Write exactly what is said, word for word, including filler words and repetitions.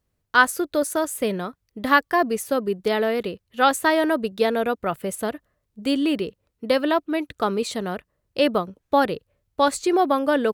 ଆଶୁତୋଷ ସେନ ଢାକା ବିଶ୍ୱବିଦ୍ୟାଳୟରେ ରସାୟନ ବିଜ୍ଞାନର ପ୍ରଫେସର, ଦିଲ୍ଲୀରେ ଡେଭଲପମେଣ୍ଟ କମିଶନର ଏବଂ ପରେ ପଶ୍ଚିମବଙ୍ଗ ଲୋକ